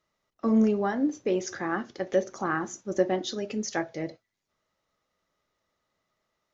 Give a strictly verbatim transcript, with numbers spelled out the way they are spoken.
Only one spacecraft of this class was eventually constructed.